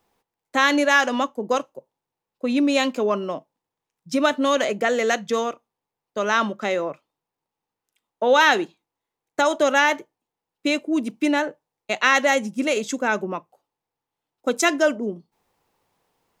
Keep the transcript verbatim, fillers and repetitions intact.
taaniraaɗo makko gorko ko yimiyanke wonno jimatnoɗo e galle Lat Joor to laamu Kayoor. O waawi tawtoraade peekuuji pinal e aadaaji gila e cukaagu makko. Ko caggal ɗum